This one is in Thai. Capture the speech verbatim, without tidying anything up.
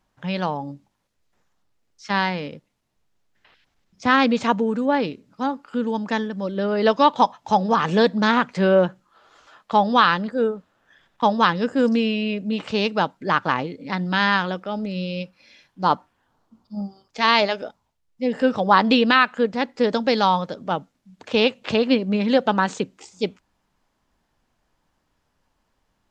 ให้ลองใช่ใช่มีชาบูด้วยก็คือรวมกันหมดเลยแล้วก็ของของหวานเลิศมากเธอของหวานคือของหวานก็คือมีมีเค้กแบบหลากหลายอันมากแล้วก็มีแบบอืมใช่แล้วก็นี่คือของหวานดีมากคือถ้าเธอต้องไปลองแต่แบบเค้กเค้กนี่มีให้เลือกประมาณสิบสิบ